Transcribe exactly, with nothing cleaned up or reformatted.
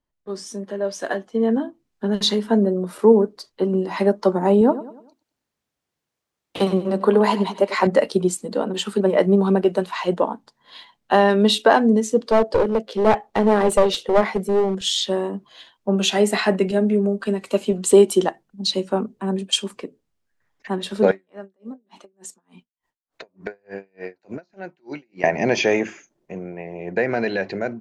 بُص، أنت لو سألتني أنا، أنا شايفة إن المفروض الحاجة الطبيعية إن كل واحد محتاج حد أكيد يسنده، أنا باشوف البني آدمين مهمة جدًا في حياة بعض، آآ مش بقى من الناس اللي بتقعد تقول لك لأ أنا عايزة أعيش لوحدي ومش ومش عايزة حد جنبي وممكن أكتفي بذاتي، لأ، أنا شايفة أنا مش باشوف كده، أنا باشوف البني طيب آدم دايمًا محتاج ناس معاه. طب طب مثلًا تقول يعني أنا شايف إن دايمًا الاعتماد